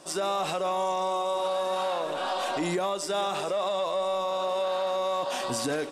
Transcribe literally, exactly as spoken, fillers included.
زهرا یا زهرا